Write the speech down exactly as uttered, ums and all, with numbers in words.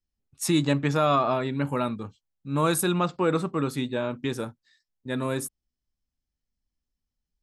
Sí, ya empieza a ir mejorando. No es el más poderoso, pero sí, ya empieza. Ya no es.